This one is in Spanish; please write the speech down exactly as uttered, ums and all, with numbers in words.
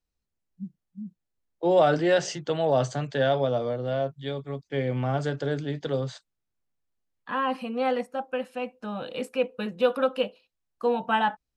Oh, al día sí tomo bastante agua, la verdad. Yo creo que más de tres litros. Ah, genial, está perfecto. Es que, pues, yo creo que como para